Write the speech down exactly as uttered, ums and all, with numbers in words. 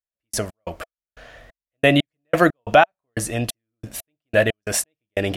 piece of rope. And then you can never go backwards into thinking that it was a snake again and